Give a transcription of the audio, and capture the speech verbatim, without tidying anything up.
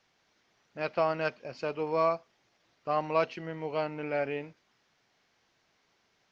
Mətanət Əsədova, Damla kimi müğənnilərin